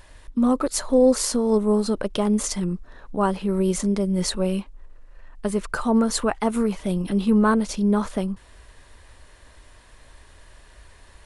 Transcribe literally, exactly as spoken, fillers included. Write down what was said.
Margaret's whole soul rose up against him while he reasoned in this way, as if commerce were everything and humanity nothing.